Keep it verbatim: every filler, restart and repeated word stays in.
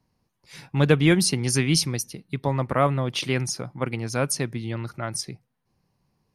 Мы добьемся независимости и полноправного членства в Организации Объединенных Наций.